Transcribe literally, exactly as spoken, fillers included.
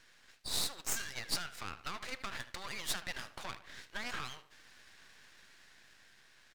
数字演算法，然后可以把很多运算变得很快。那一行